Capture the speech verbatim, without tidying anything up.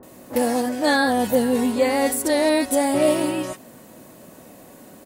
Another yesterday.